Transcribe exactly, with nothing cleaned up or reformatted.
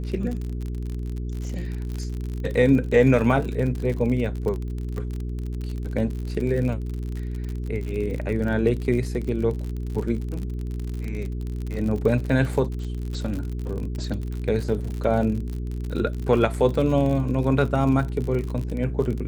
Chile. Sí. Es, es normal, entre comillas, porque acá en Chile no, eh, hay una ley que dice que los currículums eh, eh, no pueden tener fotos de personas, que a veces buscaban, la, por la foto no, no contrataban más que por el contenido del currículum.